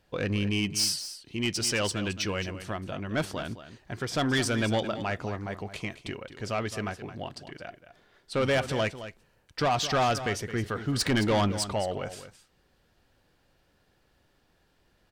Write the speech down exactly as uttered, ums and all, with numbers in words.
and he needs he needs a salesman to join him from Dunder Mifflin. And for some reason, they won't let Michael, or Michael can't do it, because obviously Michael would want to do that. So they have to like draw straws basically for who's going to go on this call with